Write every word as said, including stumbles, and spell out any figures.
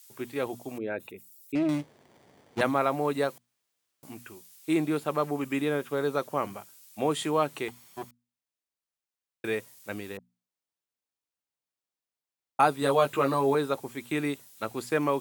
kupitia hukumu yake hii ya mara moja mtu. Hii ndiyo sababu Biblia inatueleza kwamba moshi wake na milele. Baadhi ya watu wanaoweza kufikiri na kusema